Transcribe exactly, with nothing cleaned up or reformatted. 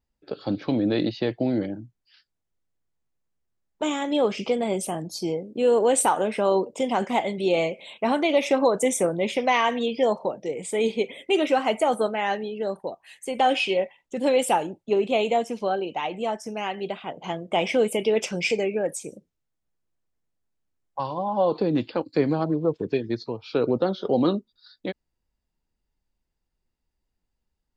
很出名的一些公园。迈阿密我是真的很想去，因为我小的时候经常看 N B A，然后那个时候我最喜欢的是迈阿密热火队，所以那个时候还叫做迈阿密热火，所以当时就特别想有一天一定要去佛罗里达，一定要去迈阿密的海滩，感受一下这个城市的热情。哦，对，你看，对，迈阿密热火队，没错，是我当时我们